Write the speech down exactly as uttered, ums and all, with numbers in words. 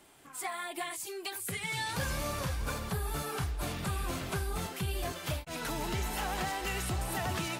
자가 신경 쓰여 우우우우우 귀엽게 고민 사랑을 속삭이고